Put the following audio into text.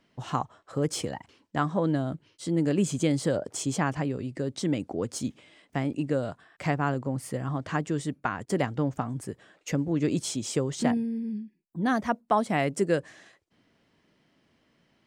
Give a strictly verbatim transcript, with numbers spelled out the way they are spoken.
号合起来，然后呢是那个力奇建设旗下它有一个智美国际，反正一个开发的公司，然后它就是把这两栋房子全部就一起修缮、嗯、那它包起来这个